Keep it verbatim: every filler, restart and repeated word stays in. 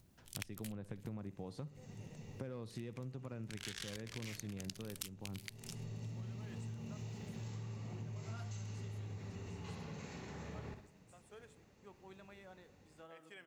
así como un efecto mariposa, pero sí de pronto para enriquecer el conocimiento de tiempos antiguos. Söyle şimdi. Yok oylamayı hani biz zararlı.